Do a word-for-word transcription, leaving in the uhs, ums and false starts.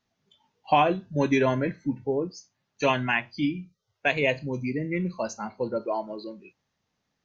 حال مدیرعامل فودهولز، جان مکی و هیئت مدیره نمی‌خواستند خود را به آمازون بگویند.